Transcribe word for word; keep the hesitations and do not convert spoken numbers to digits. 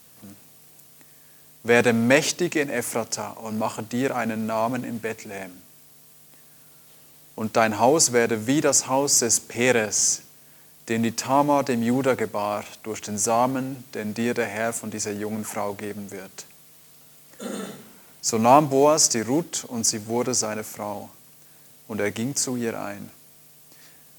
Werde mächtig in Ephrata und mache dir einen Namen in Bethlehem. Und dein Haus werde wie das Haus des Peres, den die Tamar dem Juda gebar, durch den Samen, den dir der Herr von dieser jungen Frau geben wird. So nahm Boas die Ruth und sie wurde seine Frau, und er ging zu ihr ein.